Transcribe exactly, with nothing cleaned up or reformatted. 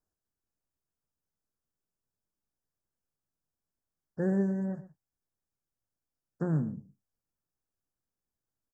えー、うん。